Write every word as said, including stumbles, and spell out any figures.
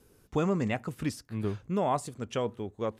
поемаме някакъв риск. Да. Но аз и в началото, когато